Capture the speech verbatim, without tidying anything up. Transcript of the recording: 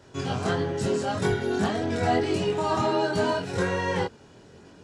The hunt is up and ready for the fray.